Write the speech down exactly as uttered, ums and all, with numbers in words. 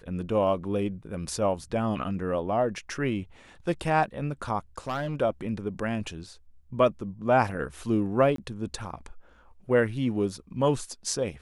and the dog laid themselves down under a large tree, the cat and the cock climbed up into the branches, but the latter flew right to the top, where he was most safe.